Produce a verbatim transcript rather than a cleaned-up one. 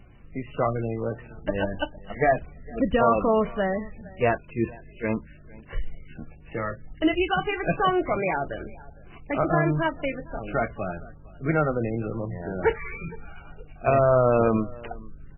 He's stronger than he looks. Yeah. I've got uh, gap tooth strength. Sure. And have you got a favorite song from the album? Like, you um, have favorite songs? Track five. We don't know the names of them. Yeah. um,